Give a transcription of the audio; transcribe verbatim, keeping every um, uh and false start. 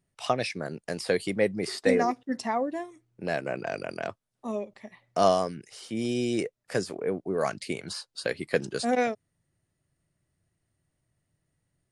punishment, and so he made me stay. He knocked your tower down? No, no, no, no, no. Oh, okay. Um, he, because we were on teams, so he couldn't just. Oh.